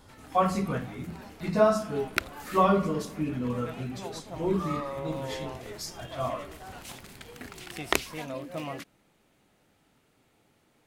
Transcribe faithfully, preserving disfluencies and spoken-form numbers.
Consequently, guitars with Floyd Rose preloader bridges don't need any machine picks at all.